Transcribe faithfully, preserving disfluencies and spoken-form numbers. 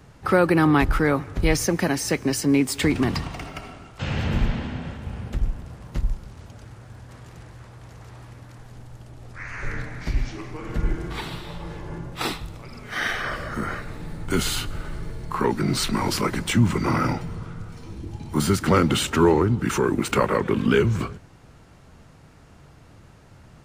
Krogan on my crew. He has some kind of sickness and needs treatment. This Krogan smells like a juvenile. Was this clan destroyed before it was taught how to live?